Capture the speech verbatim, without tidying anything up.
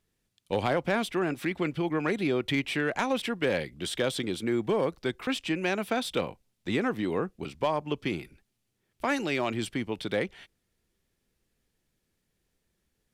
Ohio pastor and frequent Pilgrim Radio teacher Alistair Begg discussing his new book, The Christian Manifesto. The interviewer was Bob Lepine. Finally, on His People Today,